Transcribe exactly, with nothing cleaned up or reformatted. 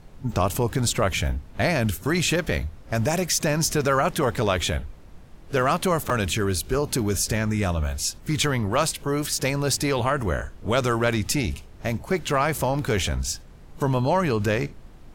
thoughtful construction, and free shipping. And that extends to their outdoor collection. Their outdoor furniture is built to withstand the elements, featuring rust-proof stainless steel hardware, weather-ready teak, and quick-dry foam cushions. For Memorial Day,